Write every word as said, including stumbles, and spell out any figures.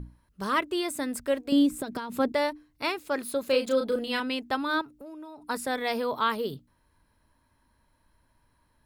भारतीय संस्कृती, सक़ाफ़त ऐं फ़लसुफ़े जो दुनिया में तमामु ऊन्हो असरु रहियो आहे।